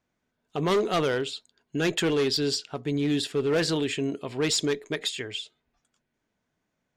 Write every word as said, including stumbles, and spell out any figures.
Among others, nitrolases have been used for the resolution of racemic mixtures.